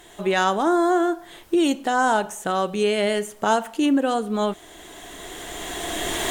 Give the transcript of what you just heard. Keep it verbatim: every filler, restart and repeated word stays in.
Wiała i tak sobie z Pawkiem rozmawiała.